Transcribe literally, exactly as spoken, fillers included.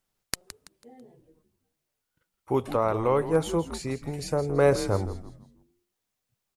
που τα λόγια σου ξύπνησαν μέσα μου